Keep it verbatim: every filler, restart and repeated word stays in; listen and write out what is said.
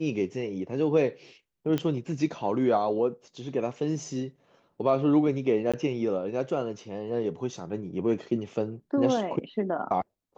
意给建议，他就会就是说你自己考虑啊，我只是给他分析。我爸说，如果你给人家建议了，人家赚了钱，人家也不会想着你，也不会给你分，人家是亏。对，是的。